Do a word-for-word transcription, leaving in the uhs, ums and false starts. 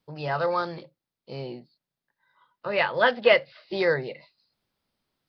the other one is, oh yeah, let's get serious.